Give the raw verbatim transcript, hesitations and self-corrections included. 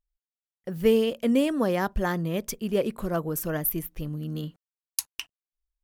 Thĩ nĩ ĩmwe ya planet iria ikoragwo solar system-inĩ.